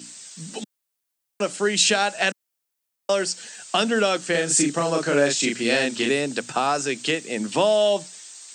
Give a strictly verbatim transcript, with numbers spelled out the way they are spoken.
a free shot at Underdog Fantasy promo code S G P N. Get in, deposit, get involved.